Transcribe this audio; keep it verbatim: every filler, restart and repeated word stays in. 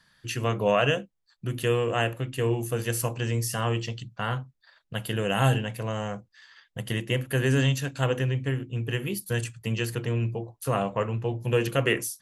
tive agora do que eu, a época que eu fazia só presencial e tinha que estar naquele horário, naquela, naquele tempo, porque às vezes a gente acaba tendo imper- imprevisto, né? Tipo, tem dias que eu tenho um pouco, sei lá, eu acordo um pouco com dor de cabeça.